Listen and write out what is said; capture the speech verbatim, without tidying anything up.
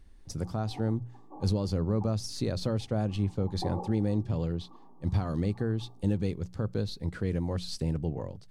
to the classroom, as well as a robust C S R strategy focusing on three main pillars: empower makers, innovate with purpose, and create a more sustainable world.